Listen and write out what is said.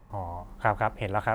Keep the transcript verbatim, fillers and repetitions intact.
อ๋อครับครับเห็นแล้วครับ